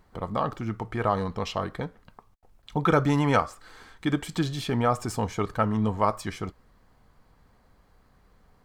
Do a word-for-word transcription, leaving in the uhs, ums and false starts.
prawda, którzy popierają tą szajkę, o grabienie miast. Kiedy przecież dzisiaj miasty są ośrodkami innowacji, ośrodkami